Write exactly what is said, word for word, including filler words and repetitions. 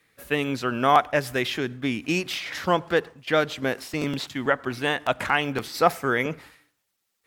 things are not as they should be. Each trumpet judgment seems to represent a kind of suffering